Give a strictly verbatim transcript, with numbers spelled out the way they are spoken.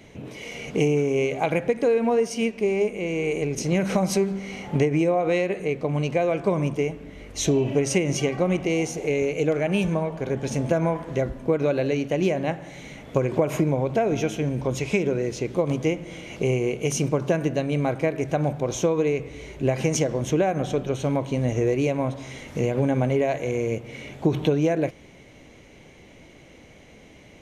Eh, al respecto debemos decir que eh, el señor cónsul debió haber eh, comunicado al comité su presencia. El comité es eh, el organismo que representamos de acuerdo a la ley italiana, por el cual fuimos votados, y yo soy un consejero de ese comité. Eh, es importante también marcar que estamos por sobre la agencia consular. Nosotros somos quienes deberíamos eh, de alguna manera eh, custodiar la